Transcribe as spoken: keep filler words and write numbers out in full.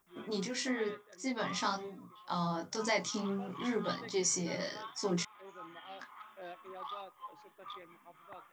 你就是基本上呃都在听日本这些作曲。